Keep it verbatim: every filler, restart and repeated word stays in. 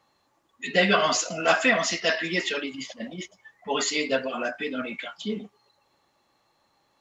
D'ailleurs, on, on l'a fait, on s'est appuyé sur les islamistes pour essayer d'avoir la paix dans les quartiers.